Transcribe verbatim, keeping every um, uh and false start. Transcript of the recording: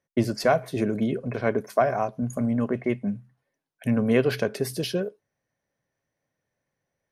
Die Sozialpsychologie unterscheidet zwei Arten von Minoritäten: eine numerisch-statistische